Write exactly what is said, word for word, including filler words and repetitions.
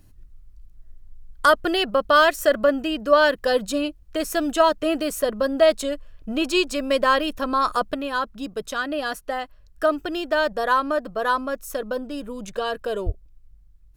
अपने बपार सरबंधी दोआर कर्जें ते समझौतें दे सरबंधै च निजी जिम्मेदारी थमां अपने आप गी बचाने आस्तै कंपनी दा दरामद बरामद सरबंधी रूजगार करो।